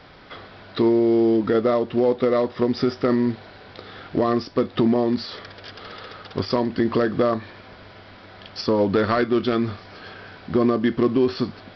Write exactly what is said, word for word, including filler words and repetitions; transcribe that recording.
to get out water out from system once per two months or something like that. So the hydrogen gonna be produced